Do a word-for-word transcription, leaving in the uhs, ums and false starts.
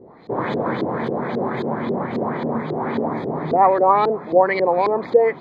Forward on, warning and alarm state.